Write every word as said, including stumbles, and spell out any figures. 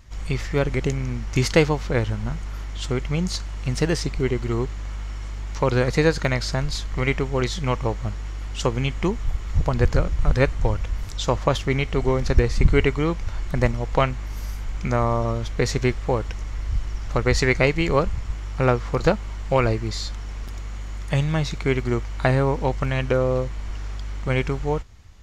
if you are getting this type of error, na, so it means inside the security group for the S S H connections twenty-two port is not open, so we need to open that, uh, that port. So first we need to go inside the security group and then open the specific port for specific I P or allow for the all I Ps. In my security group I have opened uh, twenty-two port.